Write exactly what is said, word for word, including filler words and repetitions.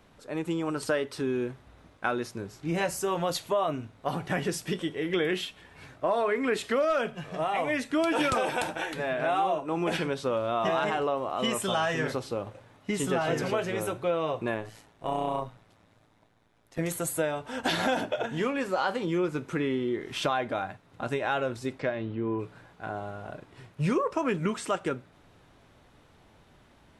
Anything you want to say to our listeners? We had so much fun. Oh, now you're speaking English. Oh, English good. Wow. English good, yo. 네, no. 너무 재밌어요. I had a lot of fun. 재밌었어요. He's lying. 정말 재밌었고요. 네. 어 재밌었어요. Yul is, I think Yul is a pretty shy guy. I think out of Zika and Yul, uh, Yul probably looks like a